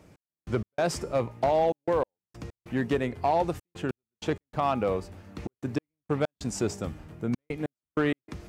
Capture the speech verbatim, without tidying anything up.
the best of all worlds. You're getting all the features of the chicken condos with the digging prevention system, the maintenance-free